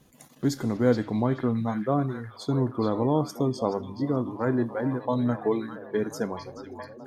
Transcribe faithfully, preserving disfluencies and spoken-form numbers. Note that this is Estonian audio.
Võistkonnapealiku Michael Nandani sõnul tuleval aastal saavad nad igal rallil välja panna kolm W R C masinat.